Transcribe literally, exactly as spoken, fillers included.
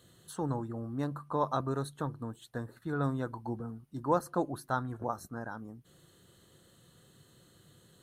Sunął ją miękko, aby rozciągnąć tę chwilę jak gumę, i głaskał ustami własne ramię.